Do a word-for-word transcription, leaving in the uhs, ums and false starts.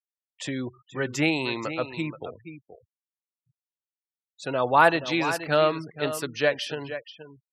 to, to redeem, redeem a, people. a people. So now why did now, Jesus, why did come, Jesus come in subjection? In subjection